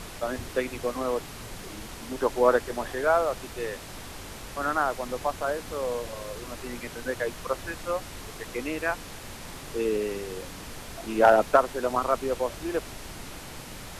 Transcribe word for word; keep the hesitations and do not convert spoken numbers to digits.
también un técnico nuevo y muchos jugadores que hemos llegado, así que, bueno, nada, cuando pasa eso uno tiene que entender que hay un proceso que se genera eh, y adaptarse lo más rápido posible.